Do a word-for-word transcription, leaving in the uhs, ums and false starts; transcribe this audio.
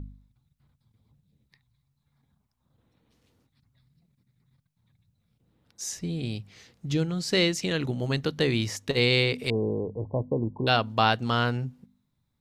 Sí, yo no sé si en algún momento te viste eh, esta película Batman,